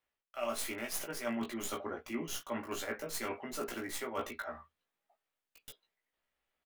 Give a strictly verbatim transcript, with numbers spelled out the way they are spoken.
A les finestres hi ha motius decoratius com rosetes i alguns de tradició gòtica.